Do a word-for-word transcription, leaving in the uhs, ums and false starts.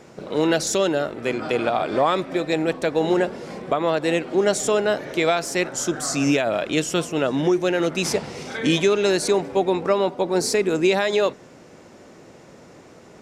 Una zona de, de la, lo amplio que es nuestra comuna, vamos a tener una zona que va a ser subsidiada y eso es una muy buena noticia. Y yo le decía un poco en broma, un poco en serio, diez años...